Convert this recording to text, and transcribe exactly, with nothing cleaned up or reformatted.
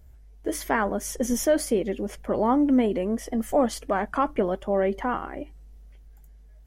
This phallus is associated with prolonged matings enforced by a copulatory tie.